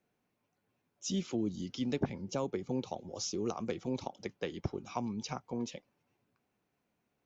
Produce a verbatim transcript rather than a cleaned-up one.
支付擬建的坪洲避風塘和小欖避風塘的地盤勘測工程